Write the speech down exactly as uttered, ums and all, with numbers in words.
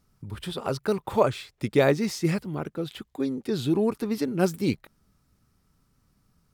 بہٕ چھس از کل خوش تکیاز صحت مرکز چھ کنہ تہ ضرورتہٕ وز نزدیک۔